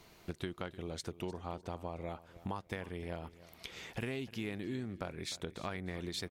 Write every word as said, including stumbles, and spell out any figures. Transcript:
Löytyy kaikenlaista turhaa tavaraa, materiaa. Reikien ympäristöt, aineelliset